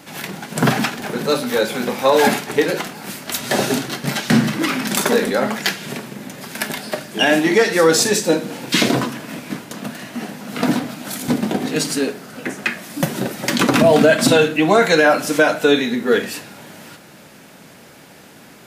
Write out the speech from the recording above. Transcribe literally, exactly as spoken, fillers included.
If it doesn't go through the hole, hit it. There you go. And you get your assistant just to hold that, so you work it out, it's about thirty degrees.